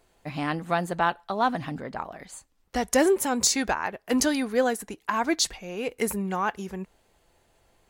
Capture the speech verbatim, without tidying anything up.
other hand, runs about eleven hundred dollars. That doesn't sound too bad until you realize that the average pay is not even